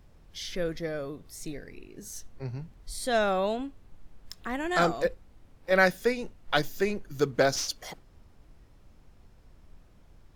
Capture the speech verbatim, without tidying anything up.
shoujo series. Mm-hmm. So, I don't know. Um, and I think I think the best part